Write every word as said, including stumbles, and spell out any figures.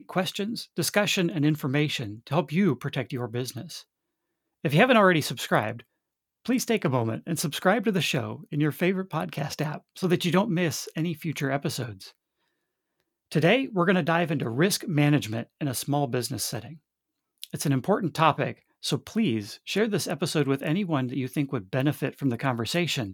questions, discussion, and information to help you protect your business. If you haven't already subscribed, please take a moment and subscribe to the show in your favorite podcast app so that you don't miss any future episodes. Today, we're going to dive into risk management in a small business setting. It's an important topic, so please share this episode with anyone that you think would benefit from the conversation